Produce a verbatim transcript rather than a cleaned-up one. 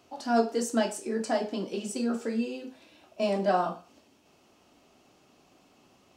I hope this makes ear taping easier for you. And uh,